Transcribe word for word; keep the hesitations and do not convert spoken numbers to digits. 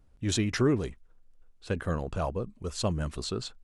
You see, truly, said Colonel Talbot with some emphasis.